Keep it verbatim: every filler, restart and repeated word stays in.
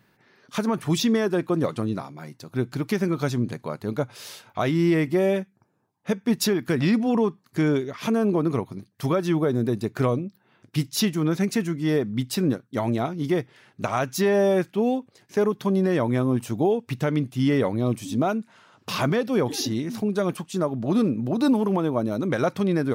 하지만 조심해야 될 건 여전히 남아있죠. 그렇게 생각하시면 될 것 같아요. 그러니까 아이에게 햇빛을 그러니까 일부러 그 하는 거는 그렇거든요. 두 가지 이유가 있는데 이제 그런 빛이 주는 생체 주기에 미치는 영향 이게 낮에도 세로토닌에 영향을 주고 비타민 D에 영향을 주지만 밤에도 역시 성장을 촉진하고 모든 모든 호르몬에 관여하는 멜라토닌에도